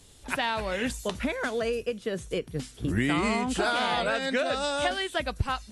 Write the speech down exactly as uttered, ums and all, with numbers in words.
hours. Well, apparently, it just it just keeps Reach on. Oh, that's good. Kelly's like a pop